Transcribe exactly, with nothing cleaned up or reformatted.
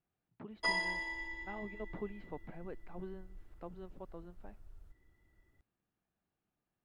Police two hundred. Now you know police for private thousand, thousand four, thousand five.